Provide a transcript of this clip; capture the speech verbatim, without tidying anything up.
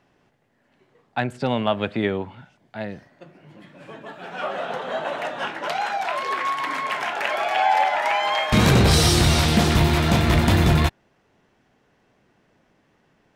I'm still in love with you. I...